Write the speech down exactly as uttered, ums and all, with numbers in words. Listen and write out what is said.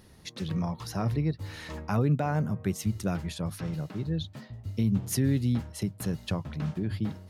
ist der Markus Häfliger. Auch in Bern, aber ein bisschen weit weg ist Raphael Abirer. In Zürich sitzen Jacqueline Büchi,